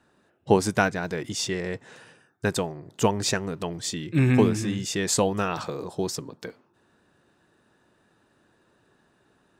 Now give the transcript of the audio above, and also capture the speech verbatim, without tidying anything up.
或者是大家的一些那种装箱的东西，嗯、或者是一些收纳盒或什么的。